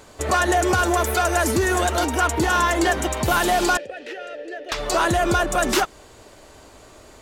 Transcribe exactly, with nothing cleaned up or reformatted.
Parlez mal, on va faire azur et de grappia. Parlez mal, parlez mal, pas de